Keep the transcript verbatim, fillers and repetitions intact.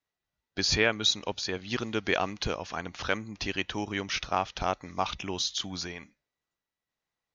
Bisher müssen observierende Beamte auf einem fremden Territorium Straftaten machtlos zusehen.